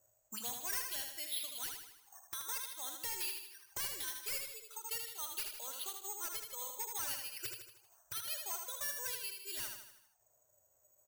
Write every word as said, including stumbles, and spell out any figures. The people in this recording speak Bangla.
মহড়া ক্লাসের সময় আমার সন্তানের তার নাচের শিক্ষকের সঙ্গে অসভ্যভাবে তর্ক করা দেখে আমি হতবাক হয়ে গেছিলাম।